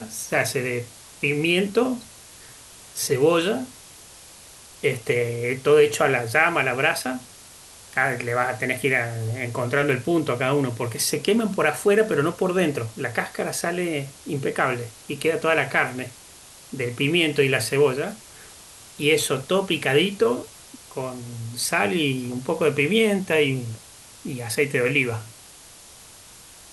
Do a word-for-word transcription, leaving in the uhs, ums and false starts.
se hace de pimiento, cebolla, este, todo hecho a la llama, a la brasa. Ah, le vas a tener que ir a- encontrando el punto a cada uno, porque se queman por afuera, pero no por dentro. La cáscara sale impecable y queda toda la carne del pimiento y la cebolla. Y eso todo picadito con sal y un poco de pimienta y, y aceite de oliva.